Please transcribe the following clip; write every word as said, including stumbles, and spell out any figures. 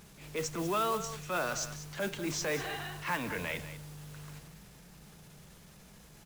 It's the world's first totally safe hand grenade.